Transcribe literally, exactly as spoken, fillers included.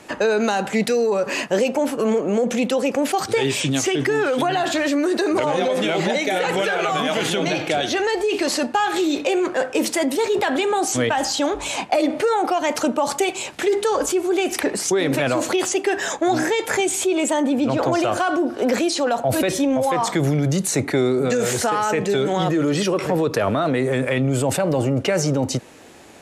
Euh, m'a plutôt euh, réconf- m'ont plutôt réconforté. C'est que, voilà, je, je me demande... Exactement. Voilà, mais je me dis que ce pari et, et cette véritable émancipation, oui. elle peut encore être portée plutôt, si vous voulez, ce, que, ce oui, qui me fait alors... souffrir, c'est qu'on rétrécit les individus, on ça. les rabougrit sur leur en petit fait, moi. En fait, ce que vous nous dites, c'est que euh, femme, cette idéologie, je reprends vos termes, hein, mais elle, elle nous enferme dans une case identitaire.